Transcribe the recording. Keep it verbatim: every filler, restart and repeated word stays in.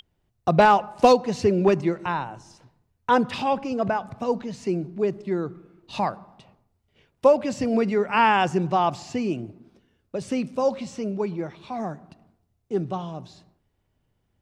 about focusing with your eyes. I'm talking about focusing with your heart. Focusing with your eyes involves seeing. But see, focusing with your heart involves